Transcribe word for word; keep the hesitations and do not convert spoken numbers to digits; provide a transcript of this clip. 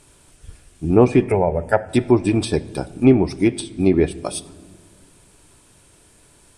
No s'hi trobava cap tipus d'insecte, ni mosquits ni vespes.